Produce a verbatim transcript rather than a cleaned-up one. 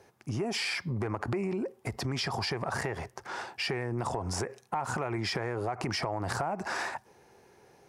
יש במקביל את מי שחושב אחרת, שנכון, זה אחלה להישאר רק עם שעון אחד,